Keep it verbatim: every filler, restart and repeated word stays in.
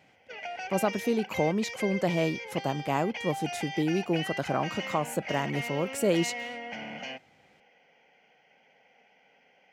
Was aber viele komisch gefunden haben, von dem Geld, das für die Verbilligung der Krankenkassenprämie vorgesehen ist,